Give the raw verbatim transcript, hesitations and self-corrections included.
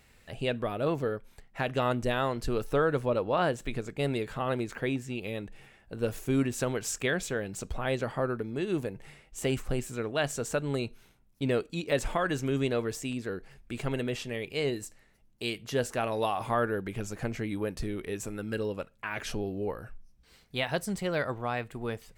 he had brought over had gone down to a third of what it was because, again, the economy is crazy and the food is so much scarcer and supplies are harder to move and safe places are less. So suddenly, you know, as hard as moving overseas or becoming a missionary is, it just got a lot harder because the country you went to is in the middle of an actual war. Yeah, Hudson Taylor arrived with